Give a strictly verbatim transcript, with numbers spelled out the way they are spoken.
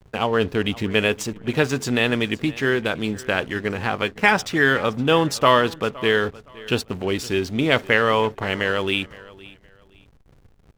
an hour and thirty-two minutes. It, because it's an animated feature, that means that you're going to have a cast here of known stars, but they're just the voices. Mia Farrow, primarily.